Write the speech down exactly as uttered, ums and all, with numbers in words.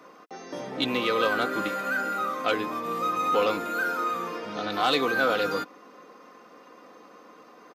இன்னைக்கு எவ்வளோ வேணா குடி, அழு, புலம்பு, ஆனால் நாளைக்கு ஒழுங்கா வேலையை பார்க்கும்.